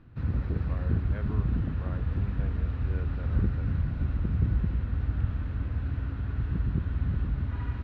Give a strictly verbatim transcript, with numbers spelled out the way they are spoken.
If I ever write anything that's good, then I